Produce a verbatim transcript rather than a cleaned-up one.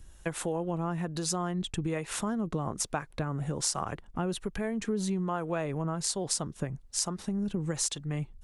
Therefore, what I had designed to be a final glance back down the hillside, I was preparing to resume my way when I saw something, something that arrested me.